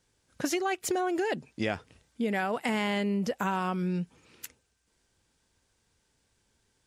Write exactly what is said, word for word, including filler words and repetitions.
because he liked smelling good. Yeah. You know, and um,